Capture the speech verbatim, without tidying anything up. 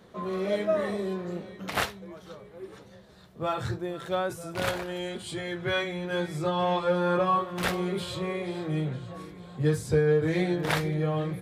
میبینی وقتی خسته میشی بین زائران میشینی یه سری میان